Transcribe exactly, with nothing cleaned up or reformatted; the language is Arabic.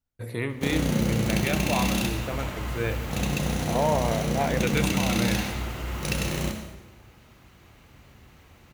كريم بيل من نجاحه عمل ثمان اجزاء. اه لا يا ده تسع بصراحة. كمان.